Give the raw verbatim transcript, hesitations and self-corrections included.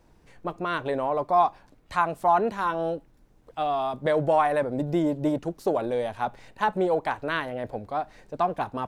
มากๆเลยเนาะแล้วก็ทางฟรอนต์ทางเอ่อเบลบอยอะไรแบบนี้ดีดีทุกส่วนเลยครับถ้ามีโอกาสหน้ายังไงผมก็จะต้องกลับมา